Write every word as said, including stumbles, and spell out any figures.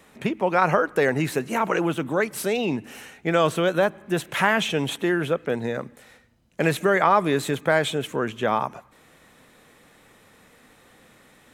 People got hurt there. And he said, yeah, but it was a great scene. You know, so that this passion stirs up in him. And it's very obvious his passion is for his job.